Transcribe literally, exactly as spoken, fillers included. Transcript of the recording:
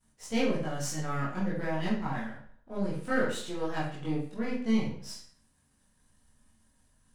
Stay with us in our underground empire. Only first you will have to do three things.